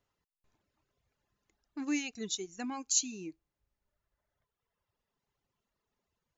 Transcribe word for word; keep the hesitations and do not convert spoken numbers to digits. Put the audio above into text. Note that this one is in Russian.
выключись замолчи